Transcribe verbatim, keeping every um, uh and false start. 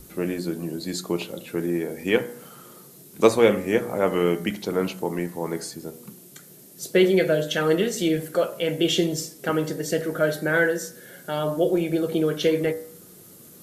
Really, the new this coach actually uh, here. That's why I'm here. I have a big challenge for me for next season. Speaking of those challenges, you've got ambitions coming to the Central Coast Mariners. Um, what will you be looking to achieve next?